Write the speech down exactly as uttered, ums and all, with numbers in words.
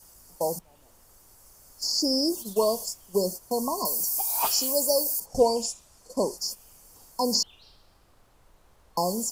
She works with her mind. She was a horse coach. And she